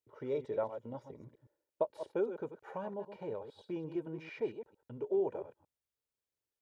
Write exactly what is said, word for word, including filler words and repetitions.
created out of nothing, but spoke of primal chaos being given shape and order.